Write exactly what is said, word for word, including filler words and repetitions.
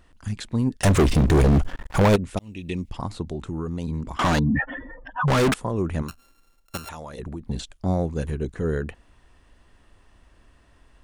I explained everything to him, how I had found it impossible to remain behind, how I had followed him, and how I had witnessed all that had occurred.